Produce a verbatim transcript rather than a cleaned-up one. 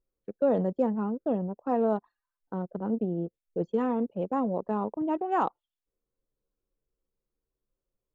就个人的健康、个人的快乐，呃，可能比有其他人陪伴我要更加重要。